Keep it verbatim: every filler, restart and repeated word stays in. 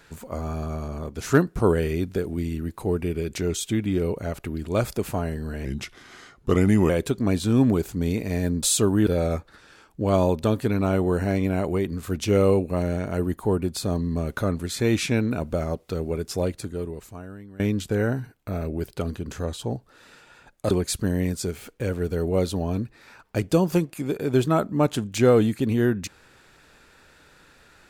uh, the shrimp parade that we recorded at Joe's studio after we left the firing range. But anyway, I took my Zoom with me, and surreal. Uh, while Duncan and I were hanging out waiting for Joe, I, I recorded some uh, conversation about uh, what it's like to go to a firing range there uh, with Duncan Trussell. A experience if ever there was one. I don't think th- there's not much of Joe. You can hear